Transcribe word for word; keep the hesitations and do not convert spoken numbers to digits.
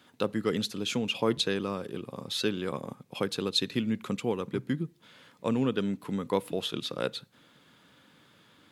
der bygger installationshøjtalere eller sælger højtalere til et helt nyt kontor, der bliver bygget. Og nogle af dem kunne man godt forestille sig, at